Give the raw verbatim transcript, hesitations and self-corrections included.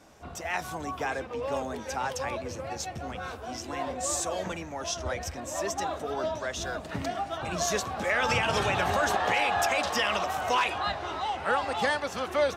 Definitely got to be going Todd Titus at this point. He's landing so many more strikes, consistent forward pressure, and he's just barely out of the way. The first big takedown of the fight. We're on the canvas for the first